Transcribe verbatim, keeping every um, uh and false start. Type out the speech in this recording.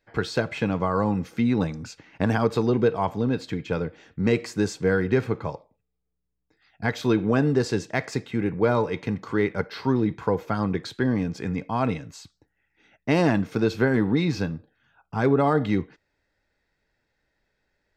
perception of our own feelings and how it's a little bit off limits to each other makes this very difficult. Actually, when this is executed well, it can create a truly profound experience in the audience. And for this very reason, I would argue